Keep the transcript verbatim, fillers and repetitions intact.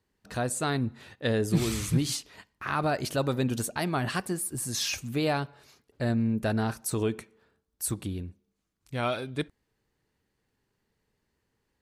Kreis sein. Äh, so ist es nicht. Aber ich glaube, wenn du das einmal hattest, ist es schwer, ähm, danach zurückzugehen. Ja, Dip